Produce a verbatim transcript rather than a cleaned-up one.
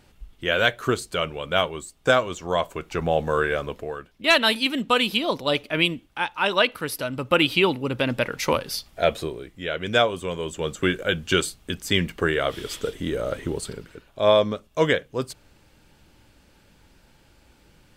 Yeah, that Chris Dunn one, that was that was rough with Jamal Murray on the board. Yeah, and like, even Buddy Hield, like, I mean, I, I like Chris Dunn, but Buddy Hield would have been a better choice. Absolutely. Yeah, I mean, that was one of those ones we I just, it seemed pretty obvious that he uh, he wasn't going to be good. Um, okay, let's